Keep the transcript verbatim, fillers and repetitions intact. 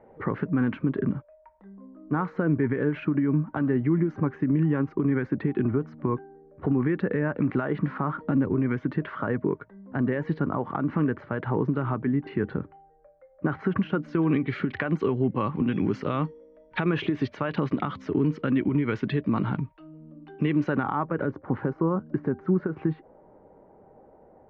Profit Management inne. Nach seinem B W L-Studium an der Julius-Maximilians-Universität in Würzburg promovierte er im gleichen Fach an der Universität Freiburg, an der er sich dann auch Anfang der zweitausender habilitierte. Nach Zwischenstationen in gefühlt ganz Europa und den U S A kam er schließlich zweitausendacht zu uns an die Universität Mannheim. Neben seiner Arbeit als Professor ist er zusätzlich